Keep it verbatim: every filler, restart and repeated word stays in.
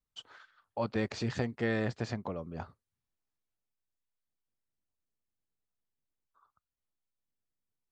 o te exigen que estés en Colombia?